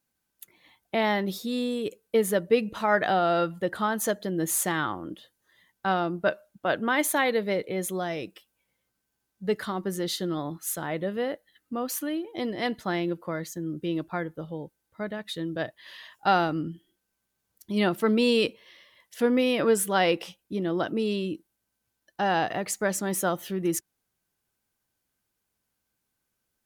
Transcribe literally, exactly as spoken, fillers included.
And he is a big part of the concept and the sound. Um, but but my side of it is like the compositional side of it mostly, and, and playing, of course, and being a part of the whole production. But, um, you know, for me, for me, it was like, you know, let me uh, express myself through these